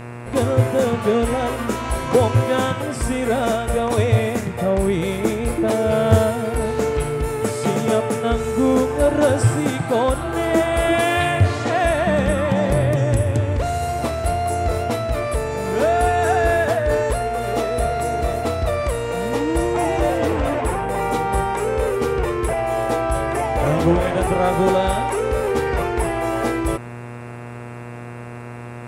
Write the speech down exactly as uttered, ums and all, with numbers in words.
Ketegelan bongkang sira gawe kawitan siap nanggung resikone Ragu dan Ragula